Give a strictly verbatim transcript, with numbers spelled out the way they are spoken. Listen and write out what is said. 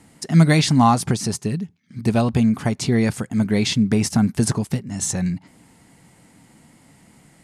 Immigration laws persisted, developing criteria for immigration based on physical fitness and